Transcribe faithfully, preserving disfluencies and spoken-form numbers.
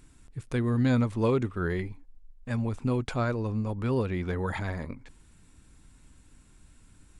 If they were men of low degree, and with no title of nobility, they were hanged.